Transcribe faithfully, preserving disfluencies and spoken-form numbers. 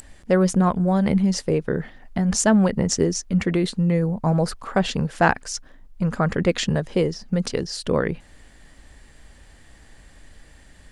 there was not one in his favor, and some witnesses introduced new, almost crushing facts in contradiction of his, Mitya's, story.